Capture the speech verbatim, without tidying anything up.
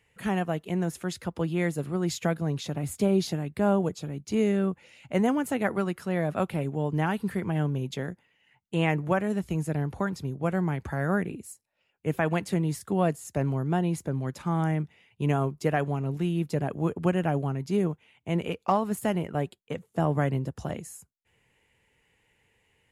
kind of like in those first couple years of really struggling. Should I stay? Should I go? What should I do? And then once I got really clear of, okay, well, now I can create my own major. And what are the things that are important to me? What are my priorities? If I went to a new school, I'd spend more money, spend more time. You know, did I want to leave? Did I, wh- what did I want to do? And it, all of a sudden, it like, it fell right into place.